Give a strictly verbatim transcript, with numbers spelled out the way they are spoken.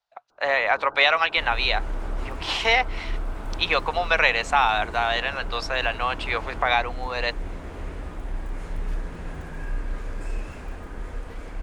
eh, atropellaron a alguien en la vía. Y yo, ¿qué? Y yo, ¿cómo me regresaba, verdad? Eran las doce de la noche y yo fui a pagar un Uber.